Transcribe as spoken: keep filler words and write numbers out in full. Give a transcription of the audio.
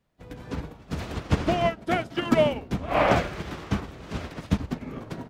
Form test judo!